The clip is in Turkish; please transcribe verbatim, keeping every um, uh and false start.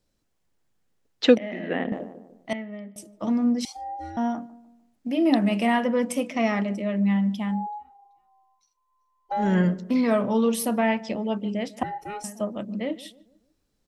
Çok güzel. Ee, evet. Onun dışında bilmiyorum ya, genelde böyle tek hayal ediyorum yani kendim. Hmm. Bilmiyorum, olursa belki olabilir. Tersi de olabilir.